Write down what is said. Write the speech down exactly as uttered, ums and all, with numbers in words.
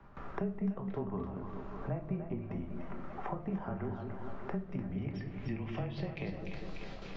thirteenth October nineteen eighty, fourteen hundred thirty minutes zero five seconds.